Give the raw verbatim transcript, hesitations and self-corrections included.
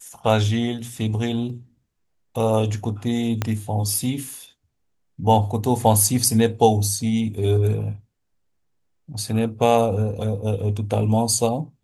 fragile, fébrile. Euh, du côté défensif, bon, côté offensif, ce n'est pas aussi, euh, ce n'est pas euh, euh, euh, totalement ça.